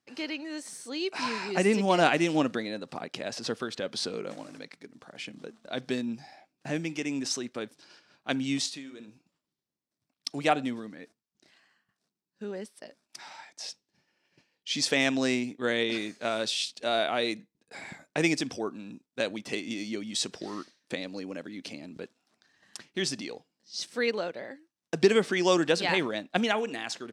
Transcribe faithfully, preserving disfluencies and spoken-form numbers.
getting the sleep you used I didn't want to I didn't want to bring it into the podcast. It's our first episode. I wanted to make a good impression, but I've been I haven't been getting the sleep I've I'm used to, and we got a new roommate. Who is it? It's she's family, right? Uh, she, uh I I think it's important that we take you know, you support family whenever you can, but here's the deal. She's freeloader. A bit of a freeloader, doesn't yeah. pay rent. I mean, I wouldn't ask her to